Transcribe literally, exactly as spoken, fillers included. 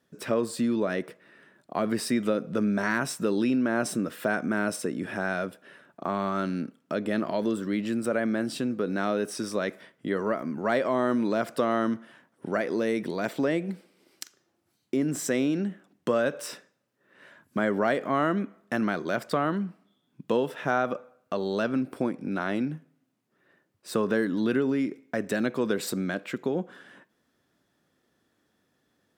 It tells you like obviously the, the mass, the lean mass and the fat mass that you have on, again, all those regions that I mentioned. But now this is like your right arm, left arm, right leg, left leg. Insane. But my right arm and my left arm both have eleven point nine. So they're literally identical. They're symmetrical.